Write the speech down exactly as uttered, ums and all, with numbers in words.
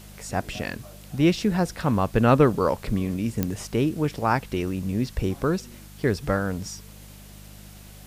exception. The issue has come up in other rural communities in the state which lack daily newspapers. Here's Burns.